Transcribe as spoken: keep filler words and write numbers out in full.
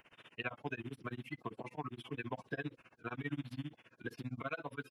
Et la prod elle est juste magnifique, quoi. Franchement le son il est mortel, la mélodie, c'est une balade en fait.